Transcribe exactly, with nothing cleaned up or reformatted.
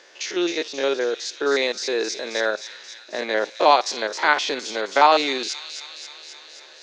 truly get to know their experiences and their and their thoughts and their passions and their values.